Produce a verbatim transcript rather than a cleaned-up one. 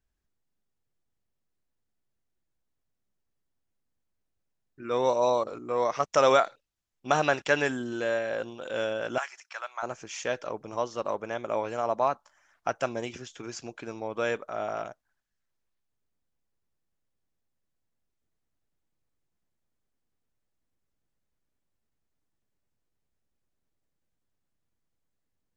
اللي هو اه اللي هو حتى لو مهما كان ال- آه، لهجة الكلام معانا في الشات او بنهزر او بنعمل او واخدين على بعض، حتى اما نيجي فيس تو فيس ممكن الموضوع يبقى.